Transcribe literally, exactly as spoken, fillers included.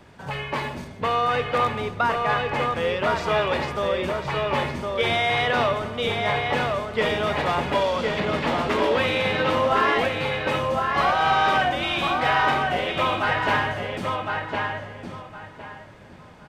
Voy con mi barca, pero solo estoy, solo estoy. Quiero un niño, quiero tu amor, quiero tu amor. Oh niña, debo marchar, debo marchar.